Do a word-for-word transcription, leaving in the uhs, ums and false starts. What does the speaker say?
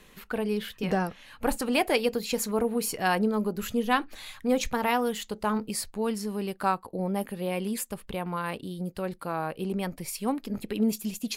в «Короле и Шуте». Да. Просто в лето, я тут сейчас ворвусь а, немного душнижа, мне очень понравилось, что там использовали, как у некреалистов, прямо и не только элементы съемки, ну, типа именно стилистически